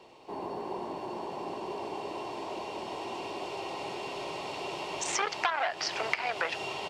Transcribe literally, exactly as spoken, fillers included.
Sid Barrett from Cambridge.